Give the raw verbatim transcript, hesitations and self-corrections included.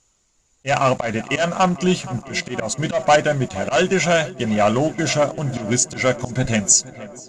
Er arbeitet ehrenamtlich und besteht aus Mitarbeitern mit heraldischer, genealogischer und juristischer Kompetenz.